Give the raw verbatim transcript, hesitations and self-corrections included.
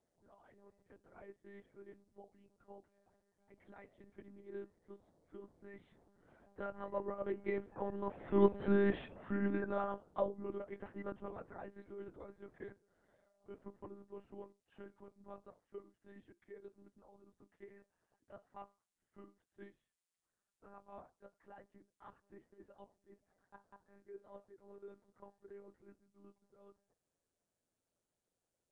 neunhundertvierzig für den Wobbling-Kopf, ein Kleinchen für die Mädels plus vierzig. Dann haben wir Rubbing Games auch noch vierzig, Flügel nach Augenblutter, ich dachte, die manchmal mal dreißig, das weiß ich, okay. Für fünfhundert sind wir schon, Schildkrötenwasser fünfzig, okay, das ist ein bisschen auch nicht okay. Das Fach fünfzig, dann haben wir das Kleinchen achtzig, wie es aussieht, wie es aussieht, ohne den Kopf, der uns richtig aus.